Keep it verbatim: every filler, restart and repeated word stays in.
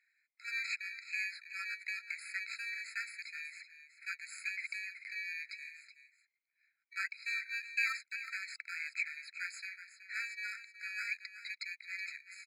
Transgressor has not the right to take vengeance.